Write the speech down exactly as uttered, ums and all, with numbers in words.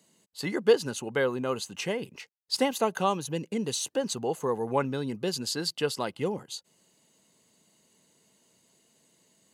so your business will barely notice the change. Stamps dot com has been indispensable for over one million businesses just like yours.